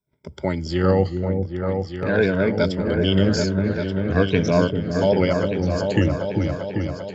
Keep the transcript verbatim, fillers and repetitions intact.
The point zero, point zero, zero. Yeah, yeah, right. That's what the mean is. Hurricanes are all the way up to two.